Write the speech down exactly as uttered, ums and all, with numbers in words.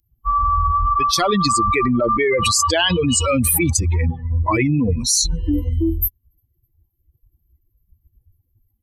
The challenges of getting Liberia to stand on its own feet again are enormous.